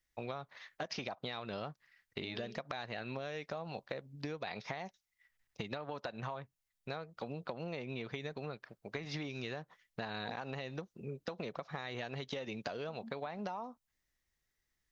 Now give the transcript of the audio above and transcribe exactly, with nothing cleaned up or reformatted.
không có, ít khi gặp nhau nữa. Thì lên cấp ba thì anh mới có một cái đứa bạn khác, thì nó vô tình thôi, nó cũng cũng nhiều khi nó cũng là một cái duyên vậy đó. Là anh hay lúc tốt nghiệp cấp hai thì anh hay chơi điện tử ở một cái quán đó,